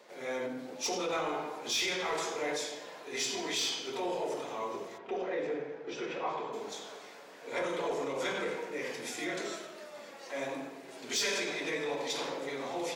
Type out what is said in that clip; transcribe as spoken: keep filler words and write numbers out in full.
Uh, zonder daar een zeer uitgebreid historisch betoog over te houden, toch even een stukje achtergrond. We hebben het over november negentien veertig en de bezetting in Nederland is dan ongeveer een half